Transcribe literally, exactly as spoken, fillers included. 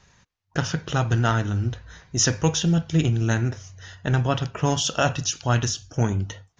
Kaffeklubben Island is approximately in length and about across at its widest point.